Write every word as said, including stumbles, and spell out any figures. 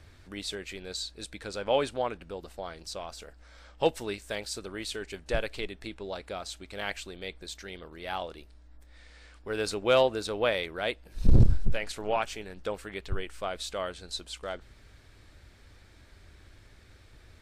researching this is because I've always wanted to build a flying saucer. Hopefully, thanks to the research of dedicated people like us, we can actually make this dream a reality. Where there's a will, there's a way, right? Thanks for watching, and don't forget to rate five stars and subscribe.